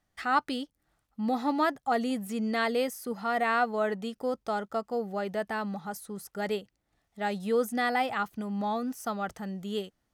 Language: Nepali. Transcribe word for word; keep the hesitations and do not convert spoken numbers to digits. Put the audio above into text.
थापी, मोहम्मद अली जिन्नाले सुहरावर्दीको तर्कको वैधता महसुस गरे र योजनालाई आफ्नो मौन समर्थन दिए।